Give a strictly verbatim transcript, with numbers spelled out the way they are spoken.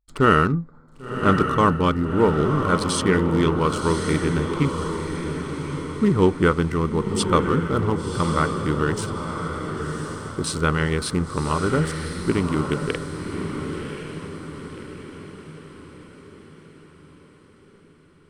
turn, and the car body roll as the steering wheel was rotated and keeper. We hope you have enjoyed what was covered and hope to come back to you very soon. This is Amir Yassin from Autodesk, bidding you a good day.